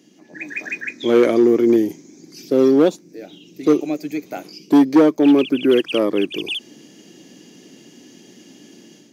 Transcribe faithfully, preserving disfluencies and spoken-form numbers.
Lay Alur ini seluas ya, tiga koma tujuh hektar. tiga koma tujuh hektar itu.